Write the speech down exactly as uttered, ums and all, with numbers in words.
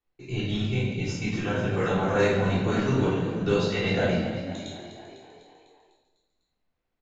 Elige es titular del programa radiofónico de fútbol, Dos en el área.